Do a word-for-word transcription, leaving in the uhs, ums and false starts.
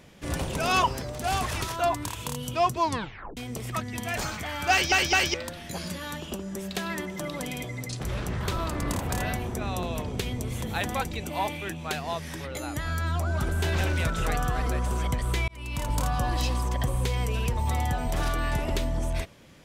No! No! It's no! No boomer! Fuck you guys! Yeah, yeah, yeah, yeah! Let's go! I fucking offered my op for that. Gotta be on the right, right side.